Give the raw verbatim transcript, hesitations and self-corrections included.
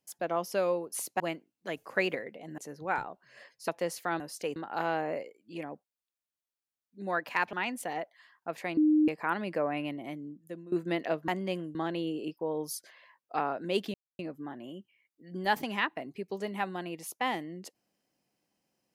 but also went like cratered in this as well. So this from a state, uh, you know, more capital mindset of trying to get the economy going, and, and the movement of lending money equals uh, making of money. Nothing happened. People didn't have money to spend.